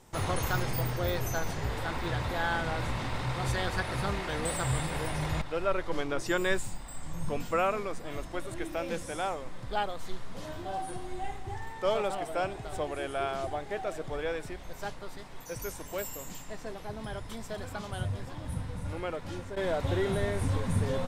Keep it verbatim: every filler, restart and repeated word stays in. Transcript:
a lo mejor están descompuestas, están pirateadas, no sé, o sea que son de dudosa procedencia. Entonces la recomendación es comprarlos en los puestos que están de este lado. Claro, sí. Todos los que están sobre la banqueta, se podría decir. Exacto, sí. Este es su puesto. Este es el local número quince, el stand número quince. Número quince, atriles, este,